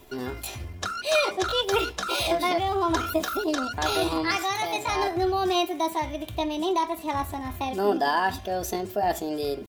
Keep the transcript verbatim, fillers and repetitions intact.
O que vai ver um romance assim? Agora você tá no, no momento da sua vida que também nem dá pra se relacionar sério. Não dá, acho que eu sempre fui assim de